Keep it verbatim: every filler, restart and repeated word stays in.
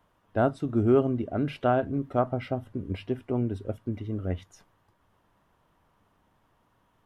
Dazu gehören die Anstalten, Körperschaften und Stiftungen des öffentlichen Rechts.